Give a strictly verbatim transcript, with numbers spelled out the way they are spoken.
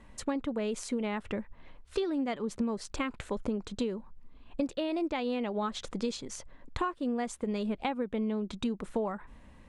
went away soon after, feeling that it was the most tactful thing to do, and Anne and Diana washed the dishes, talking less than they had ever been known to do before.